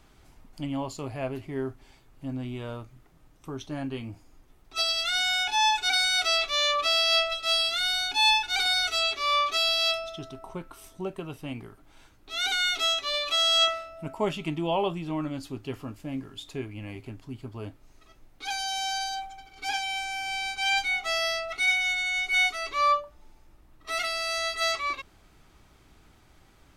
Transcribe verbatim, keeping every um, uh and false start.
And you also have it here in the uh, first ending. It's just a quick flick of the finger. And of course you can do all of these ornaments with different fingers too. You know, you can, you can play.